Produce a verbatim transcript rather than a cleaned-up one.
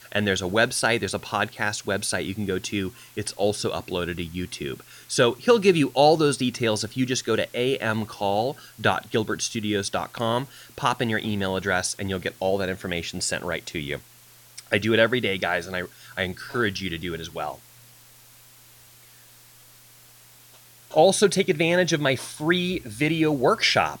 And there's a website, there's a podcast website you can go to. It's also uploaded to YouTube. So he'll give you all those details if you just go to a m call dot gilbert studios dot com, pop in your email address, and you'll get all that information sent right to you. I do it every day, guys, and I, I encourage you to do it as well. Also, take advantage of my free video workshop.